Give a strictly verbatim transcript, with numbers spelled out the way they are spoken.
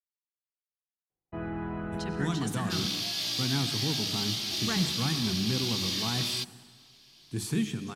To purchase well, my daughter. Right now it's a horrible time. She's right. right in the middle of a life decision.